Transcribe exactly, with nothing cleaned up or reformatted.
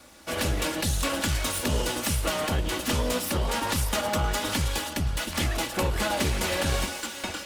Zostań tu, zostań i pokochaj mnie.